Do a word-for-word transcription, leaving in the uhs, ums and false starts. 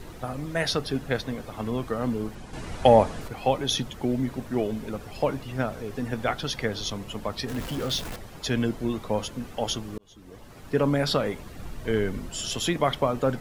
Der er masser af tilpasninger, der har noget at gøre med at beholde sit gode mikrobiom, eller beholde de her, den her værktøjskasse, som, som bakterierne giver os til at nedbryde kosten, osv. osv. Det er der masser af. Så set i bakspejlet, der er det